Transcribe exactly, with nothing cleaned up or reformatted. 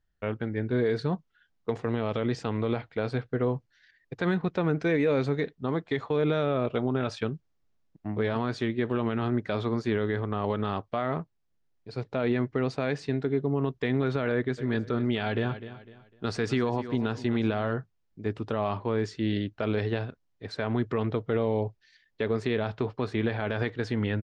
al pendiente de eso conforme va realizando las clases, pero es también justamente debido a eso que no me quejo de la remuneración. Ujú. Podríamos decir que por lo menos en mi caso considero que es una buena paga. Eso está bien, pero sabes, siento que como no tengo esa área de crecimiento en mi área, no sé si vos opinás similar de tu trabajo, de si tal vez ya sea muy pronto, pero ya consideras tus posibles áreas de crecimiento.